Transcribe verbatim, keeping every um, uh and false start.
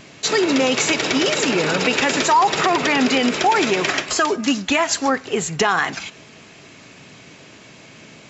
actually makes it easier because it's all programmed in for you, so the guesswork is done.